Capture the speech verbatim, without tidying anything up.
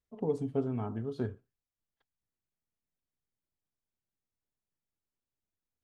Eu tô sem fazer nada. E você?